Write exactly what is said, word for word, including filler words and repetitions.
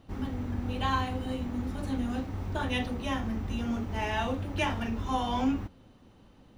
มันไม่ได้เว้ยมึงเข้าใจไหมว่าตอนนี้ทุกอย่างมันเตรียมหมดแล้วทุกอย่างมันพร้อม